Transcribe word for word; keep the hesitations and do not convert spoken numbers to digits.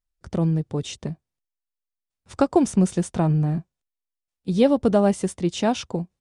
электронной почты. В каком смысле странная? Ева подала сестре чашку,